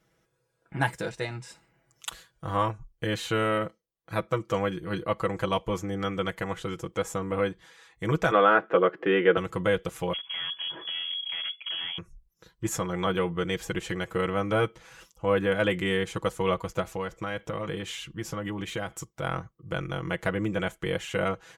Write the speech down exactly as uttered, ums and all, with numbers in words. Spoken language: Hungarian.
megtörtént. Aha, és hát nem tudom, hogy, hogy akarunk-e lapozni innen, de nekem most az jutott eszembe, hogy én utána láttalak téged, amikor bejött a for... viszonylag nagyobb népszerűségnek örvendett, hogy eléggé sokat foglalkoztál Fortnite-tal, és viszonylag jól is játszottál benne, meg kb. Minden ef pé es-sel